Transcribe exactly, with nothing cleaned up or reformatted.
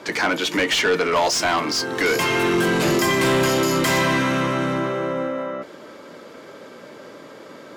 to kind of just make sure that it all sounds good.